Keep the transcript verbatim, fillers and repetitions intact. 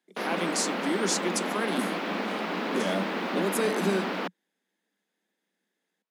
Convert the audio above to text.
having severe schizophrenia. Yeah. Well, it's like the